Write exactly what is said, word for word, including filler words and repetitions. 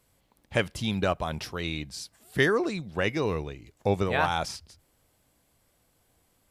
have teamed up on trades fairly regularly over the yeah. last